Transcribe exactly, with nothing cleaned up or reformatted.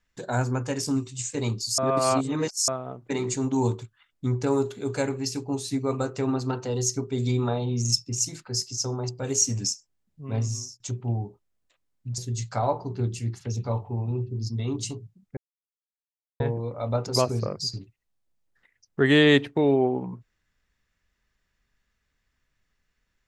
as matérias são muito diferentes. O seu Ah, Cigem é mais ah, diferente um do outro. Então, eu, eu quero ver se eu consigo abater umas matérias que eu peguei mais específicas, que são mais parecidas. uhum. Mas, tipo, isso de cálculo, que eu tive que fazer cálculo um, infelizmente, eu abato as coisas, Embaçado. assim. Porque, tipo,